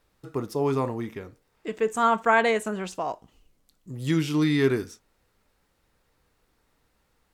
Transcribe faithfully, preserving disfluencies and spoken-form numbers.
but it's always on a weekend. If it's on a Friday, it's Spencer's fault. Usually it is.